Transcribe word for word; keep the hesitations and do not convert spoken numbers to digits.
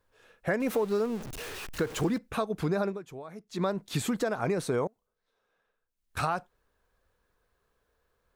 헨리 포드는 그러니까 조립하고 분해하는 걸 좋아했지만 기술자는 아니었어요. 가